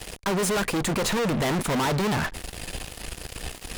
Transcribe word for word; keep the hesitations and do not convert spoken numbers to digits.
I was lucky to get hold of them for my dinner.